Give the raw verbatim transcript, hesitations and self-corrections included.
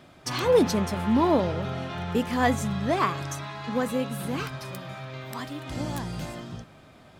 Intelligent of Mole, because that was exactly what it was.